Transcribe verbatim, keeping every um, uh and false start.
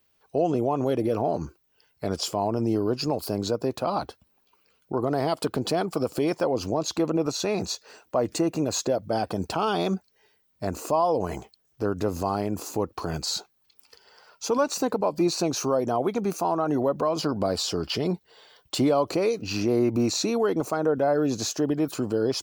only one way to get home, and it's found in the original things that they taught. We're going to have to contend for the faith that was once given to the saints by taking a step back in time and following their divine footprints. So let's think about these things for right now. We can be found on your web browser by searching T L K J B C, where you can find our diaries distributed through various